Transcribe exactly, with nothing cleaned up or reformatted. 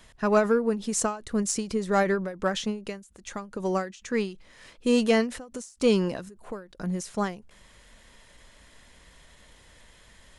However, when he sought to unseat his rider by brushing against the trunk of a large tree, he again felt the sting of the quirt on his flank.